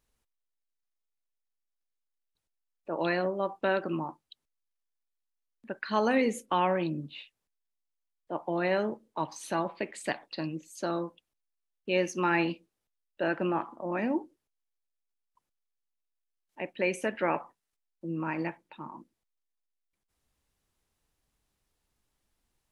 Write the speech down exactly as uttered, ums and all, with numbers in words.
The oil of bergamot. The color is orange. The oil of self-acceptance. So here's my bergamot oil. I place a drop in my left palm.